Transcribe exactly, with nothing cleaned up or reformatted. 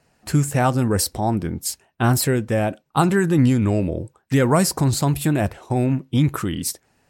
two thousand respondents answered that under the new normal, their rice consumption at home increased,